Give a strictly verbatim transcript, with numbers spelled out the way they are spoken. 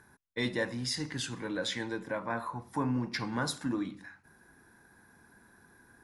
Ella dice que su relación de trabajo fue mucho más fluida.